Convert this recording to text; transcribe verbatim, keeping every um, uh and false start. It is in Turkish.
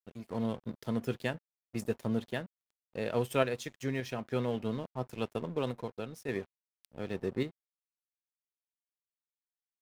ilk onu tanıtırken, biz de tanırken e, Avustralya Açık Junior şampiyon olduğunu hatırlatalım. Buranın kortlarını seviyor. Öyle de bir